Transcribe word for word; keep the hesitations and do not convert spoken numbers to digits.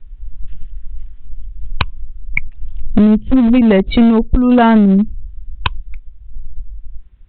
Ŋutsuvi le tsinokplu la nu.